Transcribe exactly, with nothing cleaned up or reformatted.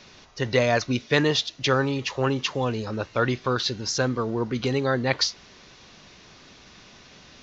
Today, as we finished Journey twenty twenty on the thirty-first of December, we're beginning our next